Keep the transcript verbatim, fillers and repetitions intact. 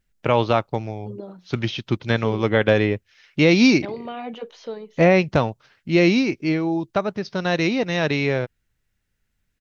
para usar como Nossa, substituto, né, no sim. lugar da areia. E É um aí, mar de opções. é, então, e aí eu tava testando a areia, né, areia